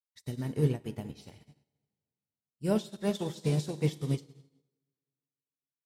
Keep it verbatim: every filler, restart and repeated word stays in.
järjestelmän ylläpitämiseen. Jos resurssien supistumis